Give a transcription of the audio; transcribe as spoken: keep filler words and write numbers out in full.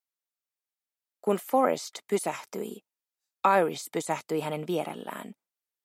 Kun Forrest pysähtyi, Iris pysähtyi hänen vierellään.